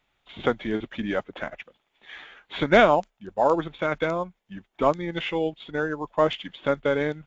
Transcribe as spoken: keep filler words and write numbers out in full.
sent to you as a P D F attachment. So now your borrowers have sat down, you've done the initial scenario request, you've sent that in,